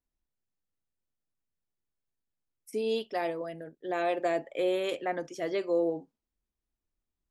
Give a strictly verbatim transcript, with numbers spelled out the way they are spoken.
Sí, claro, bueno, la verdad, eh, la noticia llegó